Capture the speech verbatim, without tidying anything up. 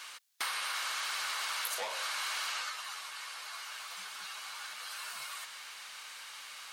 trois.